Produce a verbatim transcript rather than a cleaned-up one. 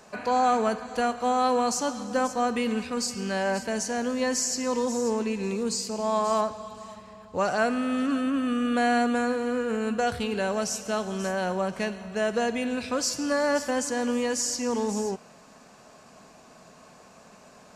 واتقى وصدق بالحسنى فسنيسره لليسرى وأما من بخل واستغنى وكذب بالحسنى فسنيسره